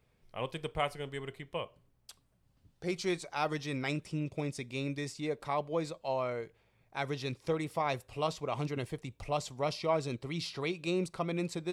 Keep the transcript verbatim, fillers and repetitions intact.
I don't think the Pats are going to be able to keep up. Patriots averaging nineteen points a game this year. Cowboys are averaging thirty-five plus with one hundred fifty plus rush yards in three straight games coming into